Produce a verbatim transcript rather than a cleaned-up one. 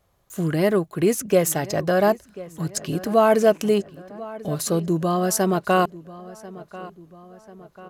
फुडें रोखडीच गॅसाच्या दरांत अचकीत वाड जातली असो दुबाव आसा म्हाका.